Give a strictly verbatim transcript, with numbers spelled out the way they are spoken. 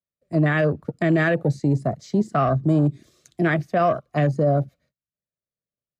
inadequ- inadequacies that she saw of me. And I felt as if